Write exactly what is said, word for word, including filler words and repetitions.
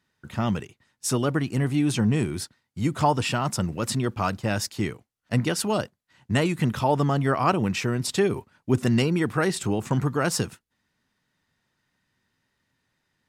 For comedy, celebrity interviews, or news, you call the shots on what's in your podcast queue. And guess what? Now you can call them on your auto insurance too, with the Name Your Price tool from Progressive.